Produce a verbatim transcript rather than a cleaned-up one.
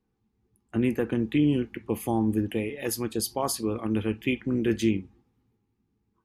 Anita continued to perform with Ray as much as possible under her treatment regime.